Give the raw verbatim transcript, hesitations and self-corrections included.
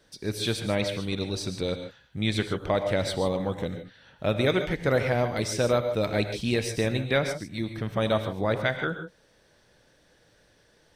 It's just nice for me to listen to music or podcasts while I'm working. Uh, the other pick that I have, I set up the IKEA standing desk that you can find off of Lifehacker.